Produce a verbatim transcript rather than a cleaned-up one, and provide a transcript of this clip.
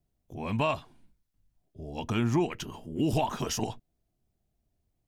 滚吧！我跟弱者无话可说。